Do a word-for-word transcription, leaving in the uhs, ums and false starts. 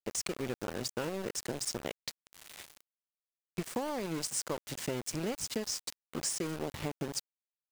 Let's get rid of those though. Let's go select. Before I use the sculpted fancy, let's just see what happens